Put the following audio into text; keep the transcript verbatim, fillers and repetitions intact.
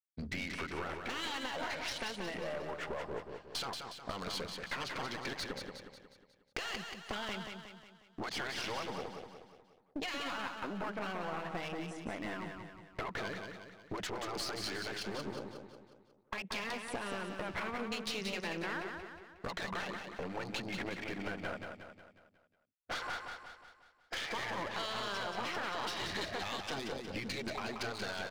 D for direct. Ah, that works, doesn't it? Yeah, it works well. So, I'm going to say, how's Project X going? Good, fine. What's your next deliverable? Yeah, I'm working on a lot of things right now. Okay. Which one of those things is your next deliverable? I guess um, they'll probably be choosing a vendor. Okay, great. And when can you commit to getting that done? Oh, uh, wow. I'll tell you, you did, I've done that